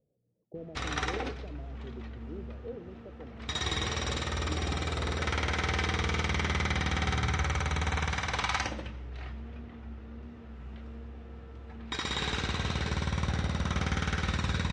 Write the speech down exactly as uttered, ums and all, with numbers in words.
Com uma tendência macro definida, eu nunca tomava.